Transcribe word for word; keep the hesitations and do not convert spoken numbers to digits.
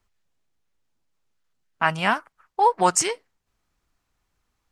아니야? 어, 뭐지?